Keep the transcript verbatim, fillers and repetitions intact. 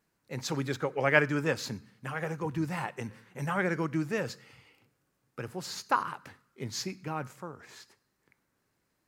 And so we just go, well, I got to do this, and now I got to go do that, and, and now I got to go do this. But if we'll stop and seek God first,